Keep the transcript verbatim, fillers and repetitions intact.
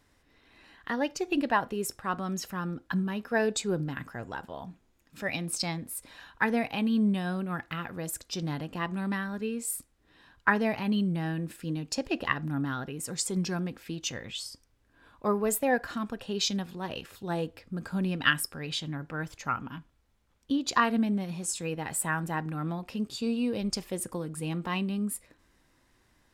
I like to think about these problems from a micro to a macro level. For instance, are there any known or at-risk genetic abnormalities? Are there any known phenotypic abnormalities or syndromic features? Or was there a complication of life, like meconium aspiration or birth trauma? Each item in the history that sounds abnormal can cue you into physical exam findings,